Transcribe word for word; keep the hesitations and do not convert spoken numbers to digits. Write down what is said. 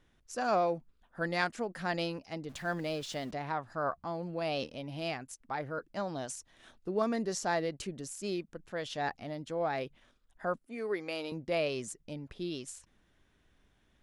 So, her natural cunning and determination to have her own way enhanced by her illness, the woman decided to deceive Patricia and enjoy her few remaining days in peace.